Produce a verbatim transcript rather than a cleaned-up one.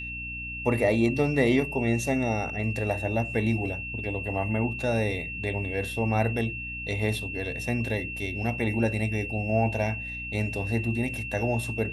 porque ahí es donde ellos comienzan a, a entrelazar las películas, porque lo que más me gusta de, del universo Marvel es eso, que es entre que una película tiene que ver con otra, entonces tú tienes que estar como súper